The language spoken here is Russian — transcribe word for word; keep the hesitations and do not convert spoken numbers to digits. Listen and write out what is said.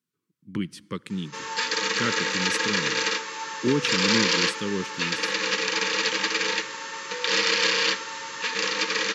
быть по книге. Как это ни странно. Очень много из того, что есть